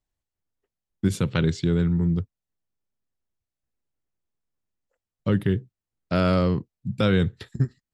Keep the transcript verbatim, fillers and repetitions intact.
Desapareció del mundo. Ok. Ah, está bien.